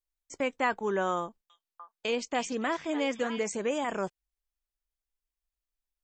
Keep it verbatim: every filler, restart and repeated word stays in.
espectáculo. Estas imágenes donde se ve a Rocío